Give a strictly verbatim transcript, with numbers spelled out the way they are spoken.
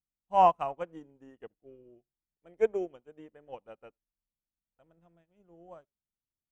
พ่อเขาก็ยินดีกับกูมันก็ดูเหมือนจะดีไปหมดอะแต่แต่มันทำไมไม่รู้อะ